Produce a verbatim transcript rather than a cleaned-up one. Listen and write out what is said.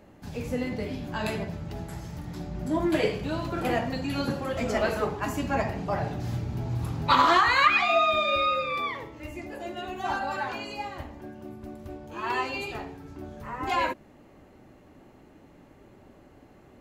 Excelente. A ver. No, hombre, yo creo que le has metido dos de puro churrasco. Así para que. Órale. ¡Ay! Te sientes en una luchadora. Ahí está. Ya.